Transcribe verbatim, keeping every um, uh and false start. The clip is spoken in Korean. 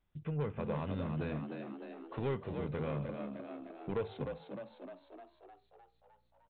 이쁜 걸 봐도 안 우는데 그걸 보고 내가 울었어.